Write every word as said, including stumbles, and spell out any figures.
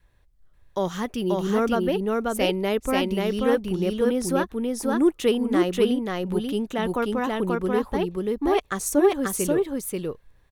অহা তিনি দিনৰ বাবে চেন্নাইৰ পৰা দিল্লীলৈ পোনে পোনে যোৱা কোনো ট্ৰেইন নাই বুলি বুকিং ক্লাৰ্কৰ পৰা শুনিবলৈ পাই মই আচৰিত হৈছিলোঁ।